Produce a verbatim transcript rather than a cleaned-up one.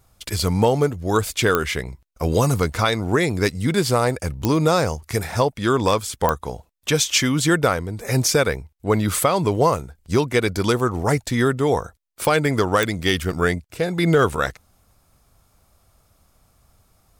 is a moment worth cherishing. A one-of-a-kind ring that you design at Blue Nile can help your love sparkle. Just choose your diamond and setting. When you've found the one, you'll get it delivered right to your door. Finding the right engagement ring can be nerve-wracking.